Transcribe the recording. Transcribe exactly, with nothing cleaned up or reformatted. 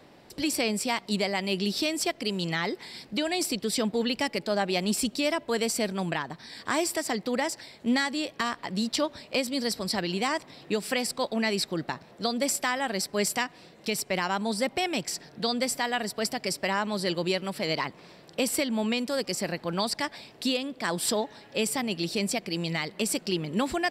y de la negligencia criminal de una institución pública que todavía ni siquiera puede ser nombrada. A estas alturas nadie ha dicho es mi responsabilidad y ofrezco una disculpa. ¿Dónde está la respuesta que esperábamos de Pemex? ¿Dónde está la respuesta que esperábamos del gobierno federal? Es el momento de que se reconozca quién causó esa negligencia criminal, ese crimen. No fue una